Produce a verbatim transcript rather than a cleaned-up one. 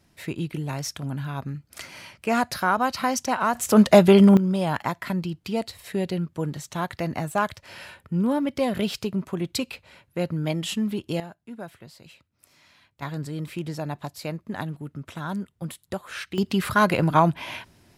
für Igel-Leistungen haben. Gerhard Trabert heißt der Arzt und er will nun mehr. Er kandidiert für den Bundestag, denn er sagt, nur mit der richtigen Politik werden Menschen wie er überflüssig. Darin sehen viele seiner Patienten einen guten Plan und doch steht die Frage im Raum,